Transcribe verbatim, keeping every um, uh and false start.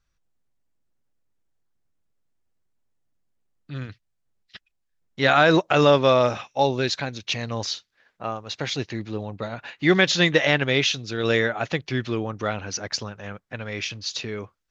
Mm. Yeah, I I love uh all of those kinds of channels, um, especially Three Blue One Brown. You were mentioning the animations earlier. I think Three Blue One Brown has excellent anim animations too.